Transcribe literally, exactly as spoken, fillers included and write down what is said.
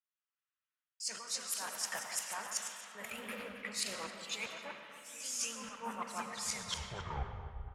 Segons els dades cadastrals, la finca d'ubicació del projecte, cinc coma quatre-cents.